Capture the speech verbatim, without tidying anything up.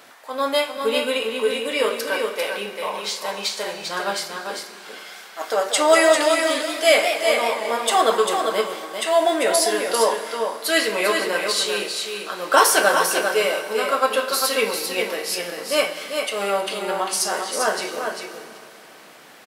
このねグリグリグリグリを使ってリンパを下に下に流して流していく。あとは腸腰筋っていってこの、まあ、腸の部分のね腸もみをすると通じも良くなるし、あのガスが抜けてお腹がちょっとスリムに見えたりするので、腸腰筋のマッサージは自分は自分